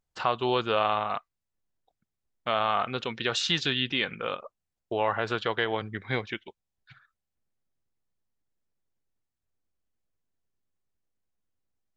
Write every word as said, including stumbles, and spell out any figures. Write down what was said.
擦桌子啊啊、那种比较细致一点的活儿，还是交给我女朋友去做。